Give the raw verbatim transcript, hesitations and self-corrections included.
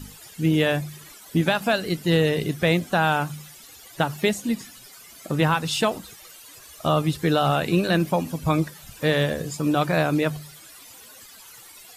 Vi, øh, vi er i hvert fald et, øh, et band, der, der er festligt, og vi har det sjovt, og vi spiller en eller anden form for punk, øh, som nok er mere